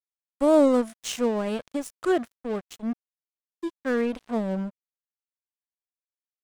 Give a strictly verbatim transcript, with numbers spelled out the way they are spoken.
Full of joy at his good fortune, he hurried home.